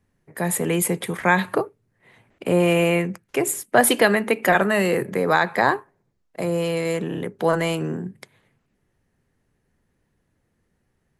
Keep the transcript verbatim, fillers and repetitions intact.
Acá se le dice churrasco, eh, que es básicamente carne de, de vaca. Eh, le ponen